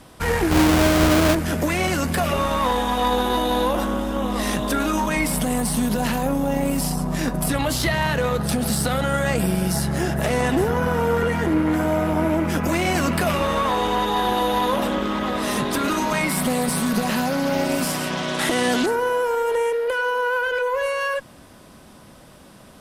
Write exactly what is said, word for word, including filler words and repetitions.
We'll go through the wastelands, through the highways, till my shadow turns to sun rays. And on and on we'll go through the wastelands, through the highways, and on.